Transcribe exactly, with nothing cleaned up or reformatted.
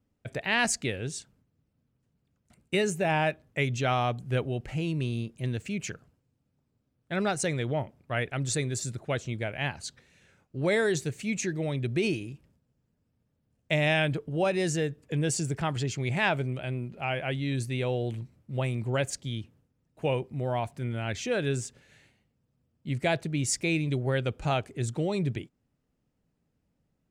have to ask is, is that a job that will pay me in the future? And I'm not saying they won't, right? I'm just saying this is the question you've got to ask. Where is the future going to be? And what is it? And this is the conversation we have. And, and I, I use the old Wayne Gretzky quote more often than I should, is you've got to be skating to where the puck is going to be.